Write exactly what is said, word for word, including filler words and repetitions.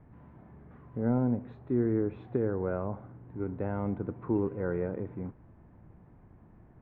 You're on an exterior stairwell to go down to the pool area if you